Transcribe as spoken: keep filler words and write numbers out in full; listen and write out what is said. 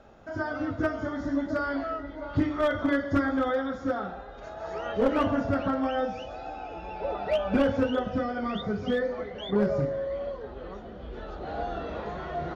Time, thanks every single time. King Earthquake time now, you understand? One more respect and manners. Blessed love to all the masters, say, blessed.